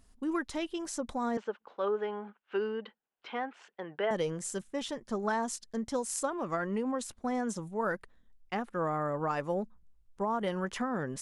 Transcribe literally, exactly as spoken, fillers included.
We were taking supplies of clothing, food, tents, and bedding sufficient to last until some of our numerous plans of work, after our arrival, brought in returns.